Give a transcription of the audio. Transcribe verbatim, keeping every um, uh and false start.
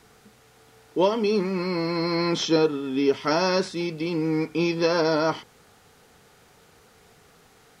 ومن شر حاسد إذا